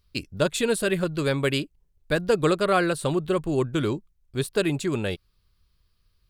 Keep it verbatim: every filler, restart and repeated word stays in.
దక్షిణ సరిహద్దు వెంబడి పెద్ద గులకరాళ్ళ సముద్రపు ఒడ్డులు విస్తరించి ఉన్నాయి.